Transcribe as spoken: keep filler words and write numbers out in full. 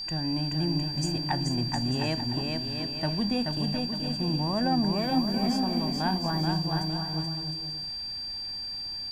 toll ne lim bi ci àdduna bi yépp te bu dekkee ci mbooloom yonent bi sallallahu alayhi wa sallam